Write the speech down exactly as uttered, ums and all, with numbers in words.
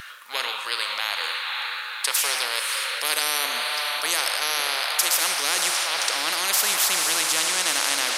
what'll really matter to further it. But um, but yeah, uh, Tayson, I'm glad you popped on. Honestly, you seem really genuine, and, and I